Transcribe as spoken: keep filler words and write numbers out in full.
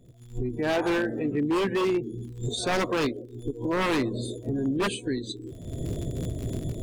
We gather in community to celebrate the glories and the mysteries